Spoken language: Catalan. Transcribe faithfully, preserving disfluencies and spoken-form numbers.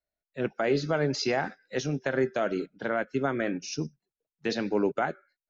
El País Valencià és un territori relativament subdesenvolupat